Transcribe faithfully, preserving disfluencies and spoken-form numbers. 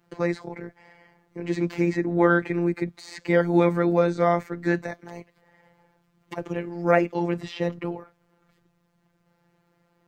placeholder, you know, just in case it worked and we could scare whoever it was off for good that night. I put it right over the shed door.